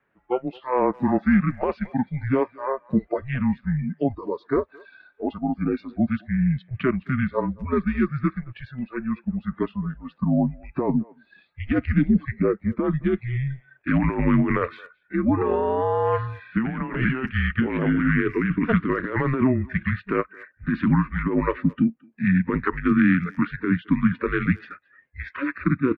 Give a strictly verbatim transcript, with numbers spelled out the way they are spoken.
Vamos a conocer más en profundidad a compañeros de Onda Vasca. Vamos a conocer a esas voces que escuchan ustedes, algunas de ellas desde hace muchísimos años, como es el caso de nuestro invitado, Iñaki de Mújica. ¿Qué tal, Iñaki? Egunon, muy buenas. Egunon. Egunon, Iñaki. Hola, muy bien. Oye, por cierto, me acaba de mandar un ciclista de Seguros Bilbao una foto y va en camino de la clásica de Istondo y está en el Leiza. Y está la carga